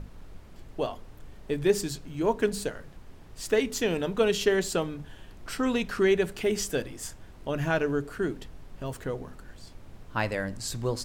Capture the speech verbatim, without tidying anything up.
Well, if this is your concern, stay tuned. I'm going to share some truly creative case studies on how to recruit healthcare workers. Hi there, this is Will